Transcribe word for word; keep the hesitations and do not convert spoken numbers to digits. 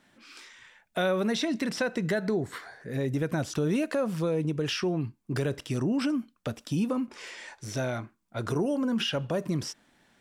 В начале тридцатых годов девятнадцатого века в небольшом городке Ружин под Киевом за огромным шаббатным